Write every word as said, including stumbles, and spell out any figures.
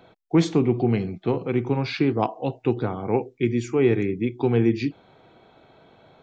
Questo documento riconosceva Ottocaro ed i suoi eredi come legittimi